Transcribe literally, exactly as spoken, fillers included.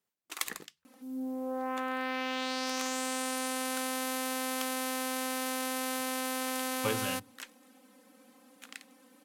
Pois é.